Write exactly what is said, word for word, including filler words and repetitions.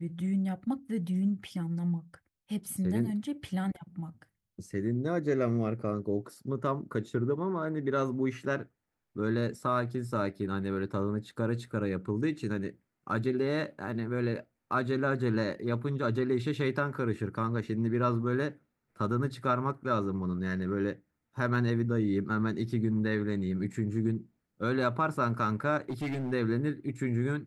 Ve düğün yapmak ve düğün planlamak. Hepsinden Senin önce plan yapmak. senin ne acelen var kanka? O kısmı tam kaçırdım ama hani biraz bu işler böyle sakin sakin hani böyle tadını çıkara çıkara yapıldığı için hani aceleye hani böyle acele acele yapınca acele işe şeytan karışır kanka. Şimdi biraz böyle tadını çıkarmak lazım bunun. Yani böyle hemen evi dayayayım, hemen iki günde evleneyim, üçüncü gün öyle yaparsan kanka iki günde evlenir, üçüncü gün